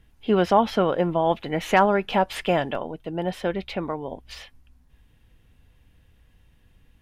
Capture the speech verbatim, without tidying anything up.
He was also involved in a salary cap scandal with the Minnesota Timberwolves.